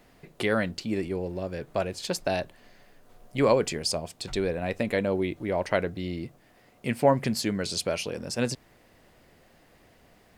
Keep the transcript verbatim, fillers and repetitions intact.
guarantee that you will love it, but it's just that you owe it to yourself to do it. And I think I know we, we all try to be informed consumers, especially in this. And it's